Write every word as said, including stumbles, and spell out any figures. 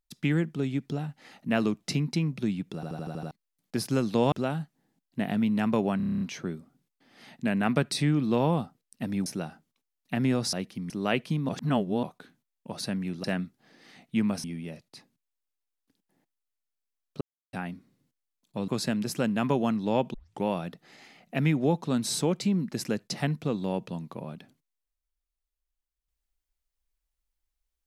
spirit blue yupla, na lo ting ting blue yupla. This la law bla, na ami number one true. Na number two law, ami usla. Ami os like him, like him or no walk, or some you them, you must you yet. Time. Or kosem this la number one law God, ami walk lon sortim this la templa law blon God.